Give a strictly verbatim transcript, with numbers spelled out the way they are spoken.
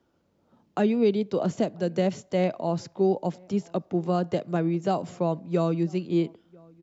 are you ready to accept the death stare or scowl of disapproval that might result from your using it